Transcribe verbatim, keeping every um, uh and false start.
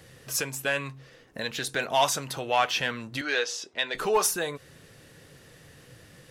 since then, and it's just been awesome to watch him do this. And the coolest thing